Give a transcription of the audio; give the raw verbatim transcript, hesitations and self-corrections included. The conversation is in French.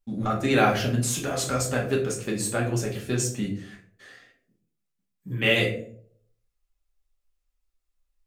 augmenter, là, chemine super, super, super vite parce qu'il fait des super gros sacrifices. Puis... Mais